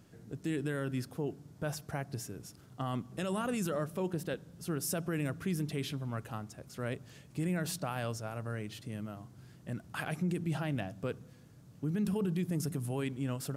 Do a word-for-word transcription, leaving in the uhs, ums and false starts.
that there, there are these, quote, best practices. Um, and a lot of these are, are focused at sort of separating our presentation from our context, right? Getting our styles out of our H T M L. And I, I can get behind that, but we've been told to do things like avoid, you know, sort of